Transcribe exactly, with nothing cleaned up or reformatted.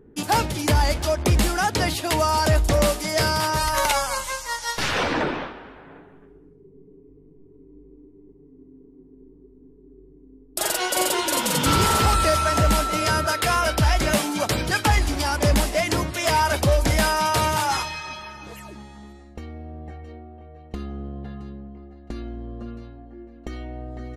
कोटी जुड़ा दुश्वार हो गया। छोटे पिंड मुंडियां दा काल पै जाऊ ते पिंडियां दे मुंडे नूं प्यार हो गया।